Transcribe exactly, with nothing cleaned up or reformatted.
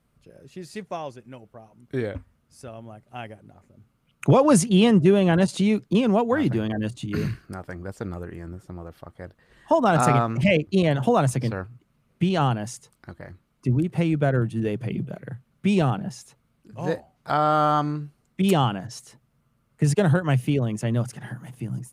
She she follows it no problem. Yeah. So I'm like, I got nothing. What was Ian doing on S G U? Ian, what were nothing. you doing on S G U? Nothing. That's another Ian. That's some other fuckhead. Hold on a second. Um, hey, Ian, hold on a second. Sir. Be honest. Okay. Do we pay you better or do they pay you better? Be honest. Oh. The, um. Be honest. Because it's going to hurt my feelings. I know it's going to hurt my feelings.